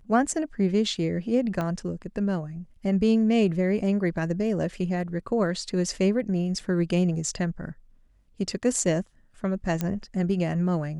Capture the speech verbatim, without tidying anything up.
Once in a previous year he had gone to look at the mowing, and being made very angry by the bailiff, he had recourse to his favourite means for regaining his temper. He took a scythe from a peasant and began mowing.